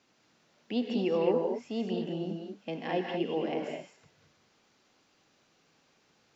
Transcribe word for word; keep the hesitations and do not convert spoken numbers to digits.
B T O, C B D, and I P O S.